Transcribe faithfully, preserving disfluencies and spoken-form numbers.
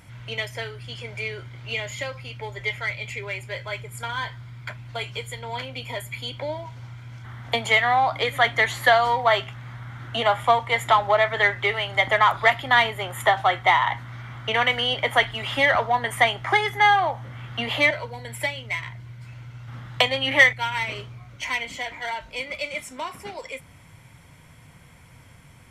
you know, so he can do, you know, show people the different entryways, but, like, it's not, like, it's annoying because people, in general, it's like they're so, like, you know, focused on whatever they're doing that they're not recognizing stuff like that. You know what I mean? It's like you hear a woman saying, please no! You hear a woman saying that. And then you hear a guy trying to shut her up. And, and it's muffled. It's